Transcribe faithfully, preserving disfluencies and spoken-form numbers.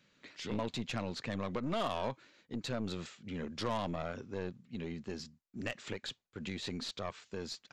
Sure. Multi-channels came along. But now, in terms of, you know, drama, the, you know, there's Netflix producing stuff, there's